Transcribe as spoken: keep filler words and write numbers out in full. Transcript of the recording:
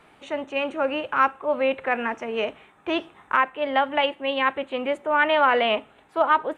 Change होगी, आपको wait करना चाहिए। ठीक, आपके लव लाइफ में यहाँ पे चेंजेस तो आने वाले हैं, सो आप उस